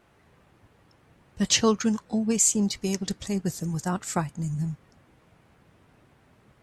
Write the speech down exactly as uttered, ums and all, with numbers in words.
The children always seemed to be able to play with them without frightening them.